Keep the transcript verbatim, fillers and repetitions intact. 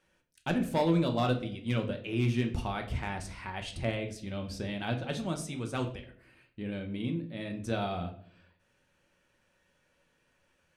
I've been following a lot of the, you know, the Asian podcast hashtags, you know what I'm saying? I, I just want to see what's out there, you know what I mean? And uh,